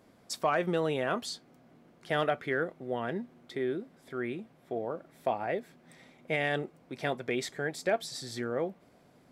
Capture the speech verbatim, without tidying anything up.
It's five milliamps. Count up here, one, two, three, four, five. And we count the base current steps. This is zero,